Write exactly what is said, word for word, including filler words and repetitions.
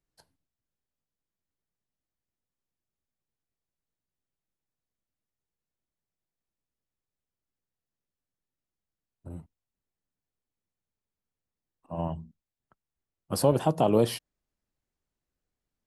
اه، بس هو بيتحط على الوش.